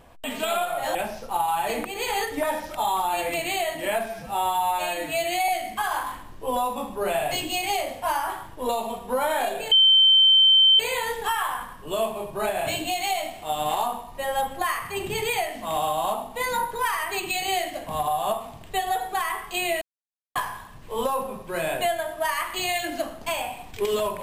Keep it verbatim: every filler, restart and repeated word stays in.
Yes, I. It is. Yes, I. It is. Yes, I. It is. A loaf of bread. It is. A loaf of bread. It is. A loaf of bread. Think it is. A Philip Black. Think it is. A Philip Black. Think it is. A Philip Black is a loaf of bread. Philip Black is a loaf.